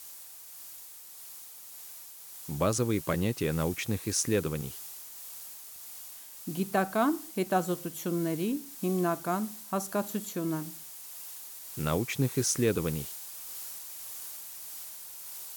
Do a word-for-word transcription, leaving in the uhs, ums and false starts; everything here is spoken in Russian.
Базовые понятия научных исследований. Գիտական հետազոտությունների հիմնական հասկացությունը. Научных исследований.